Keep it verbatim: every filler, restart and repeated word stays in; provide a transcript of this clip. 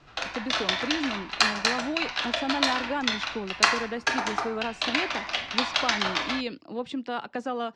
Кабесон признан главой национальной органной школы, которая достигла своего расцвета в Испании и, в общем-то, оказала